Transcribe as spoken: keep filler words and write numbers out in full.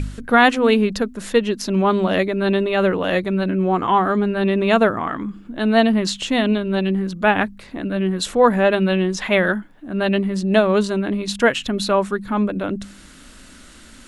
Gradually, he took the fidgets in one leg, and then in the other leg, and then in one arm, and then in the other arm, and then in his chin, and then in his back, and then in his forehead, and then in his hair, and then in his nose, and then he stretched himself recumbent